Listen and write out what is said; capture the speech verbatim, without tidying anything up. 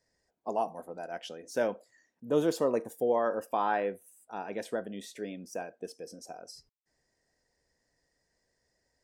A lot more for that, actually. So those are sort of like the four or five, uh, I guess, revenue streams that this business has.